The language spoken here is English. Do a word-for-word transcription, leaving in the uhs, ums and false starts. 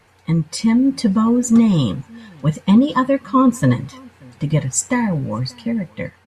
and Tim Tebow's name with any other consonant to get a Star Wars character.